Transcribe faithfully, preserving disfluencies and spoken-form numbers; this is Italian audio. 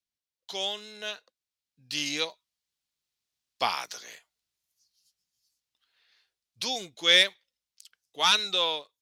con Dio Padre. Dunque, quando